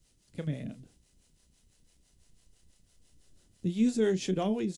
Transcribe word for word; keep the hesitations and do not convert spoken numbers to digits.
command. The user should always